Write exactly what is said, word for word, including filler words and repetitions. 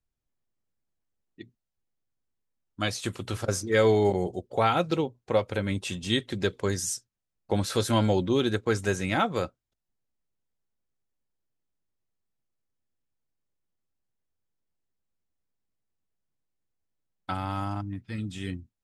Mas, tipo, tu fazia o, o quadro propriamente dito e depois, como se fosse uma moldura e depois desenhava? Ah, entendi.